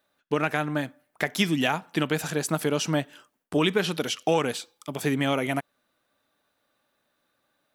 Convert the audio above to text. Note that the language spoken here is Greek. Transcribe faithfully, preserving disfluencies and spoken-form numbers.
Μπορεί να κάνουμε κακή δουλειά, την οποία θα χρειαστεί να αφιερώσουμε πολύ περισσότερες ώρες από αυτή τη μία ώρα για να